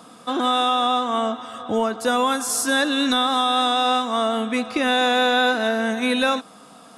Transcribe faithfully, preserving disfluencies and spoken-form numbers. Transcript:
وتوسلنا بك إلى